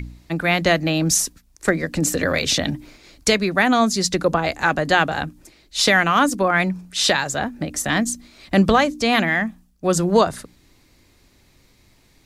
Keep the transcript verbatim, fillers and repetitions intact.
and granddad names for your consideration. Debbie Reynolds used to go by Abba Dabba. Sharon Osbourne, Shazza, makes sense. And Blythe Danner was Woof.